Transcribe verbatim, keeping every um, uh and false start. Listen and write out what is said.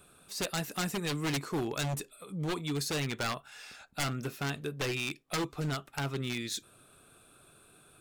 So I, th- I think they're really cool, and what you were saying about um, the fact that they open up avenues